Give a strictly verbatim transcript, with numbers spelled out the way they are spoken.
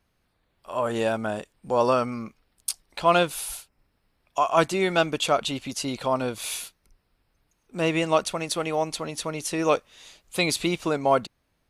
Oh yeah, mate. Well, um, kind of. I, I do remember ChatGPT kind of maybe in like twenty twenty one, twenty twenty two. Like, things people in my